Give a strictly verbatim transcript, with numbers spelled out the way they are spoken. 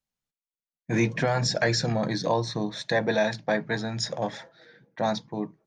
The trans isomer is also stabilized by presence of transport.